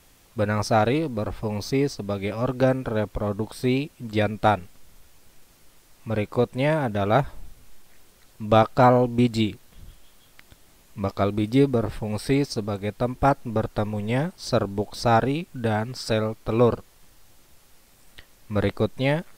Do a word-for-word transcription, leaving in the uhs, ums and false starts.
Benang sari berfungsi sebagai organ reproduksi jantan. Berikutnya adalah bakal biji. Bakal biji berfungsi sebagai tempat bertemunya serbuk sari dan sel telur. Berikutnya